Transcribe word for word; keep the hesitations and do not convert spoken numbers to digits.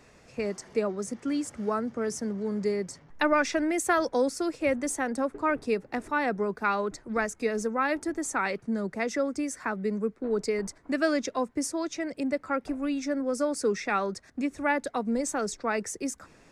hit, there was at least one person wounded. A Russian missile also hit the center of Kharkiv. A fire broke out. Rescuers arrived to the site. No casualties have been reported. The village of Pisochin in the Kharkiv region was also shelled. The threat of missile strikes is